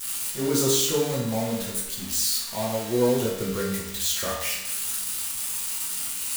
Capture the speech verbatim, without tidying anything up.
It was a stolen moment of peace on a world at the brink of destruction.